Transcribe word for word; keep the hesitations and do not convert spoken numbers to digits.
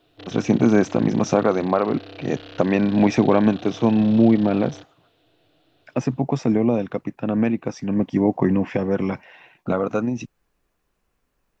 recientes de esta misma saga de Marvel, que también muy seguramente son muy malas. Hace poco salió la del Capitán América, si no me equivoco, y no fui a verla. La verdad ni